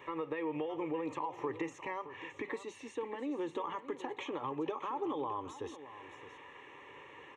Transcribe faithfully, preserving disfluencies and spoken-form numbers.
and that they were more than willing to offer a discount, because you see, so many of us don't have protection at home. We don't have an alarm system.